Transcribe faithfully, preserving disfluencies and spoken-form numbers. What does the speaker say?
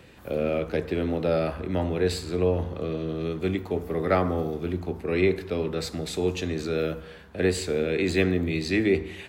kajti vemo, da imamo res zelo veliko programov, veliko projektov, da smo soočeni z res izjemnimi izzivi.